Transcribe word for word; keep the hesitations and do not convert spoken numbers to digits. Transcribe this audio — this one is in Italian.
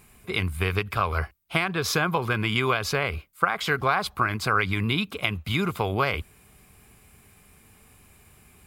in vivid color. Hand-assembled in the U S A, fracture glass prints are a unique and beautiful way